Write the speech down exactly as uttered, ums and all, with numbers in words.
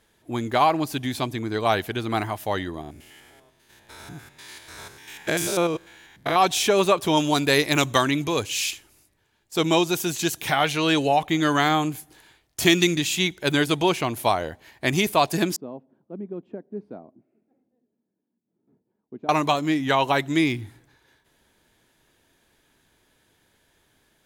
when God wants to do something with your life, it doesn't matter how far you run. And so God shows up to him one day in a burning bush. So Moses is just casually walking around, tending to sheep, and there's a bush on fire. And he thought to himself, let me go check this out. Which I don't know about me, y'all like me.